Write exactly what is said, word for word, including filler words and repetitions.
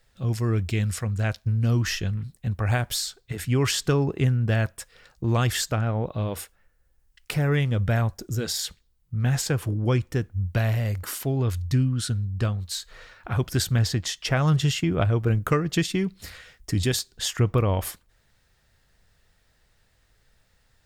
over again from that notion. And perhaps if you're still in that lifestyle of carrying about this massive weighted bag full of do's and don'ts, I hope this message challenges you. I hope it encourages you to just strip it off.